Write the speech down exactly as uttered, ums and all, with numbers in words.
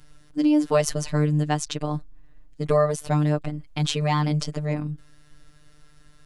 Lydia's voice was heard in the vestibule. The door was thrown open, and she ran into the room.